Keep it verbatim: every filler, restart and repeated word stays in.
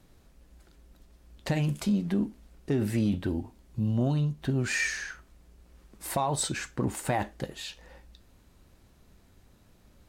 tem tido havido muitos falsos profetas